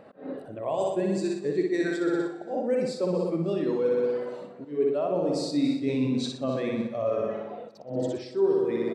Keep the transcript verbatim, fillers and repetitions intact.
And they're all things that educators are already somewhat familiar with. We would not only see gains coming uh, almost assuredly